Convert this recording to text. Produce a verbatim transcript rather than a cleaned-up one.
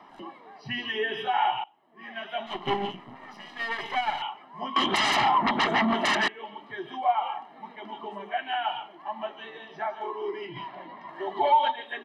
shi ne ya sa ni na zan mutum, shi ne ya sa mutum muka san mutane yau muke zuwa muke muku magana a matsayin shagorori. To kowane